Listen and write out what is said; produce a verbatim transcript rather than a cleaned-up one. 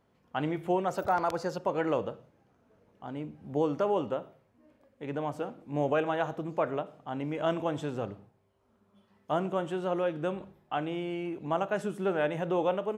आणि मी फोन असं कानापाशी असं पकडलं होतं आणि बोलता बोलता एकदम असं मोबाईल माझ्या हातातून पडला आणि मी अनकॉन्शियस झालो अनकॉन्शियस झालो एकदम. आणि मला काय सुचलं नाही आणि ह्या दोघांना पण